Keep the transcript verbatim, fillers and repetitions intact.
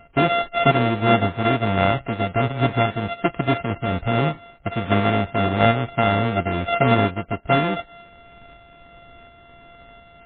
This suddenly word is leaving now through the Dungeons and Dragons fifth edition campaign, which has been running for a long time with a similar group of players.